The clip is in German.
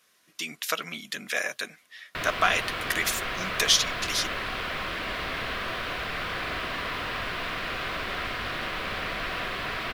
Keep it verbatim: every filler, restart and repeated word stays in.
unbedingt vermieden werden, da beide Begriffe unterschiedliche